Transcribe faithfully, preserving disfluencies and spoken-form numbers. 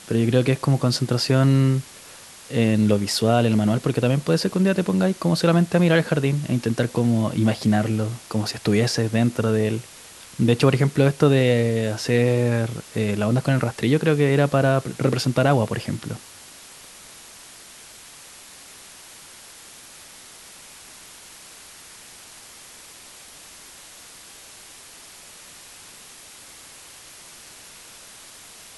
Pero yo creo que es como concentración en lo visual, en el manual, porque también puede ser que un día te pongáis como solamente a mirar el jardín e intentar como imaginarlo, como si estuvieses dentro de él. De hecho, por ejemplo, esto de hacer eh, las ondas con el rastrillo creo que era para representar agua, por ejemplo.